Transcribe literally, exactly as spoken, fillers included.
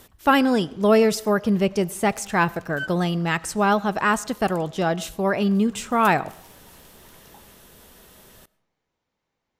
Finally, lawyers for convicted sex trafficker Ghislaine Maxwell have asked a federal judge for a new trial.